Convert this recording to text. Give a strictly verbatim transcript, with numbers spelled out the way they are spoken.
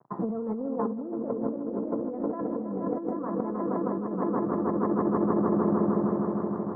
Era una niña muy inteligente y